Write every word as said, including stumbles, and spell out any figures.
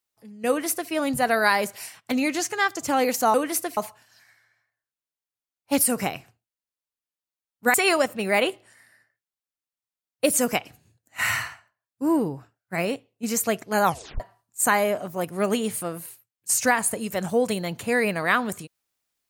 Notice the feelings that arise, and you're just going to have to tell yourself, notice the feelings. It's okay. Right? Say it with me. Ready? It's okay. Ooh, right? You just like let off that sigh of like relief of stress that you've been holding and carrying around with you.